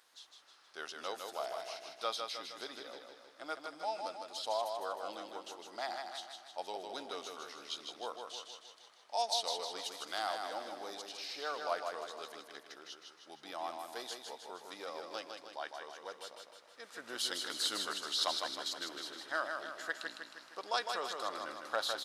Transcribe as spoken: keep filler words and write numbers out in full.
There's no flash, it doesn't shoot video, and at the moment the software only works with Macs, although the Windows version is in the works. Also, at least for now, the only ways to share Lytro's living pictures will be on Facebook or via a link to Lytro's website. Introducing consumers to something this new is inherently tricky, but Lytro's done an impressive